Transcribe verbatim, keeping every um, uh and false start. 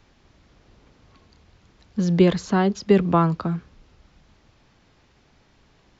сбер сайт сбербанка